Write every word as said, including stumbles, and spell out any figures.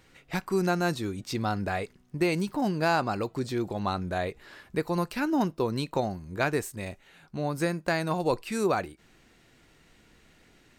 ひゃくななじゅういちまんだいで、ニコンがまあろくじゅうごまんだいで、このキヤノンとニコンがですね、もう全体のほぼきゅうわり